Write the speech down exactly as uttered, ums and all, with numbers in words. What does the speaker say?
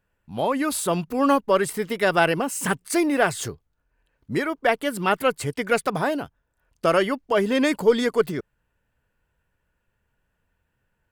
म यो सम्पूर्ण परिस्थितिका बारेमा साँच्चै निराश छु। मेरो प्याकेज मात्र क्षतिग्रस्त भएन तर यो पहिले नै खोलिएको थियो!